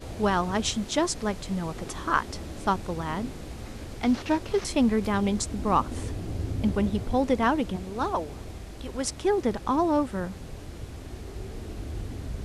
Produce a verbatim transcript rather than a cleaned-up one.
Well, I should just like to know if it's hot, thought the lad, and struck his finger down into the broth. And when he pulled it out again, lo! It was gilded all over.